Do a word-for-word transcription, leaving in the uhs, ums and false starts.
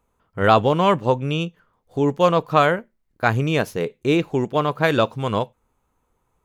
ৰাৱণৰ ভগ্নী শূৰ্পণখাৰ কাহিনী আছে, এই শূৰ্পণখাই লক্ষ্মণক